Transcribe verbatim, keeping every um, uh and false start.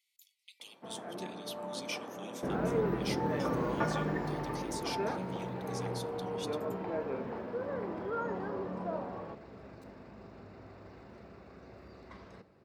Dort besuchte er das musische Wolfram-von-Eschenbach-Gymnasium und hatte klassischen Klavier- und Gesangsunterricht.